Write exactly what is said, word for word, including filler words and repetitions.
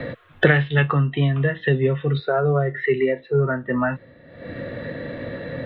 Tras la contienda se vio forzado a exiliarse durante más